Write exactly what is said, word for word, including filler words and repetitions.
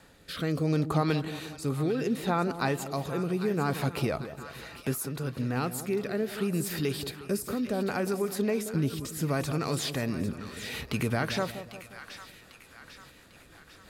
Einschränkungen kommen, sowohl im Fern- als auch im Regionalverkehr. Bis zum dritten März gilt eine Friedenspflicht. Es kommt dann also wohl zunächst nicht zu weiteren Ausständen. Die Gewerkschaft